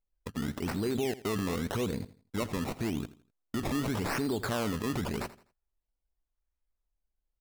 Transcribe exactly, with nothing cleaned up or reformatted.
is label ordinal encoding, reference food. This uses a single column of integers.